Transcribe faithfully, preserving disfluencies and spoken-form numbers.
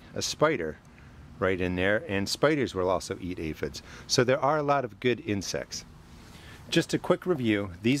a spider right in there, and spiders will also eat aphids. So there are a lot of good insects. Just a quick review. These